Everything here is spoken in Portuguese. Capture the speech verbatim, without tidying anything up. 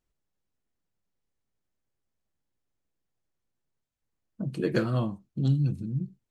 Ah, que legal. Uhum.